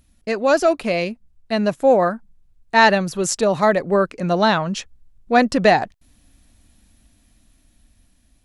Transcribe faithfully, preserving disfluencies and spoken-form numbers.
It was okay, and the four, Adams was still hard at work in the lounge, went to bed.